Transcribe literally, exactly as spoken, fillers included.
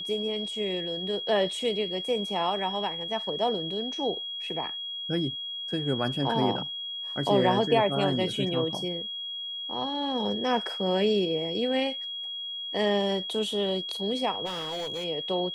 今天去伦敦，呃，去这个剑桥，然后晚上再回到伦敦住，是吧？可以，这个完全可以的，哦，而哦，然且这个后第二天我方案也再去非常好。牛津。哦，那可以，因为，呃，就是从小嘛，我们也都